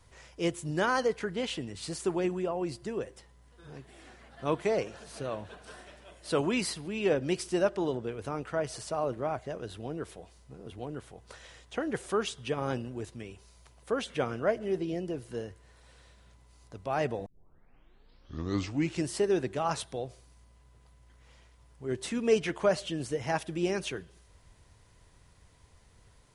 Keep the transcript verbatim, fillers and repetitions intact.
It's not a tradition. It's just the way we always do it. Like, okay, so so we we uh, mixed it up a little bit with On Christ the Solid Rock. That was wonderful. That was wonderful. Turn to First John with me. First John, right near the end of the the Bible. And as we consider the gospel, there are two major questions that have to be answered.